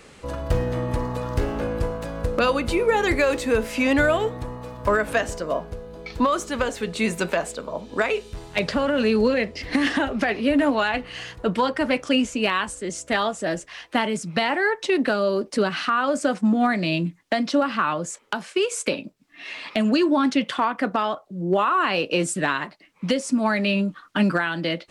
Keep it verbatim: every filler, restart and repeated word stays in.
Well, would you rather go to a funeral or a festival? Most of us would choose the festival, right? I totally would. But you know what? The book of Ecclesiastes tells us that it's better to go to a house of mourning than to a house of feasting. And we want to talk about why is that this morning on Grounded